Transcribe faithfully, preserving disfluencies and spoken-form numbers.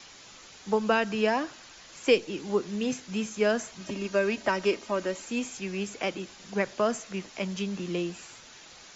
Bombardier said it would miss this year's delivery target for the C Series as it grapples with engine delays.